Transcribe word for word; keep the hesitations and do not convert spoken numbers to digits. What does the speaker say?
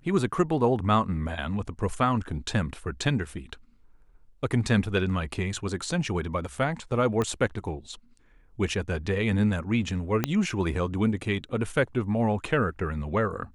He was a crippled old mountain man with a profound contempt for tenderfeet. A contempt that in my case was accentuated by the fact that I wore spectacles, which at that day and in that region were usually held to indicate a defective moral character in the wearer.